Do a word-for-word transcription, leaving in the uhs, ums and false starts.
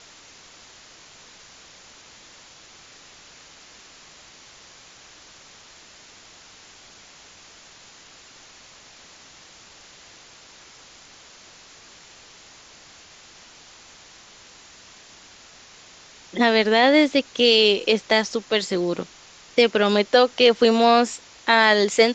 La verdad es de que está súper seguro. Te prometo que fuimos al centro